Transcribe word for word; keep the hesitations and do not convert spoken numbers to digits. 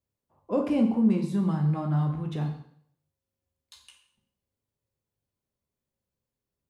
Oke nkume Zuma nọ n'Abuja.